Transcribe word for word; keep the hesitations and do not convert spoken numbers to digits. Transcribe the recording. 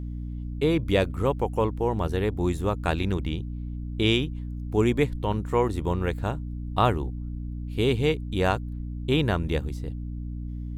এই ব্যাঘ্ৰ প্ৰকল্পৰ মাজেৰে বৈ যোৱা কালি নদী এই পৰিৱেশ তন্ত্ৰৰ জীৱনৰেখা, আৰু সেয়েহে ইয়াক এই নাম দিয়া হৈছে।